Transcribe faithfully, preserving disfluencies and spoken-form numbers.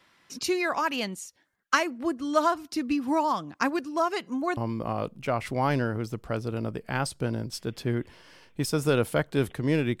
to your audience, I would love to be wrong. I would love it more. Um, uh, Josh Weiner, who's the president of the Aspen Institute, he says that effective community